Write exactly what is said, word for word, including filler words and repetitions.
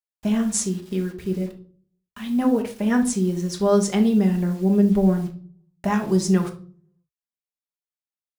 Fancy, he repeated. I know what fancy is as well as any man or woman born. That was no